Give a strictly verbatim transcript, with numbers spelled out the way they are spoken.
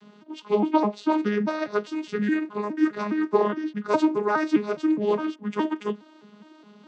Slowpoke someday by Hudson City and Columbia County authorities because of the rising Hudson waters which overtook